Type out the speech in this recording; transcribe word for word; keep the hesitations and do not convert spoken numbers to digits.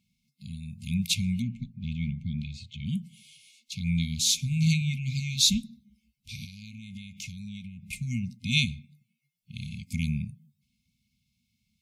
낭창도 나중에 표현되어 있었죠. 즉 내가 성행위를 하여서 바알에게 경의를 표할 때 그런